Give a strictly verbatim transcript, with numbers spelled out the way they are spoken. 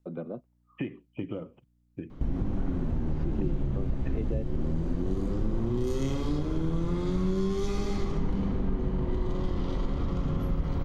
¿verdad? Sí, sí, claro. Sí. Sí, sí, entonces ella es...